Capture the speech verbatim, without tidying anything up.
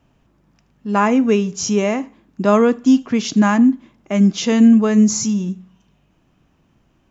Lai Weijie, Dorothy Krishnan and Chen Wen Hsi.